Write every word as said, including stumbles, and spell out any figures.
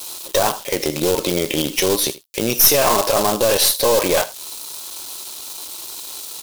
e degli ordini religiosi iniziarono a tramandare storia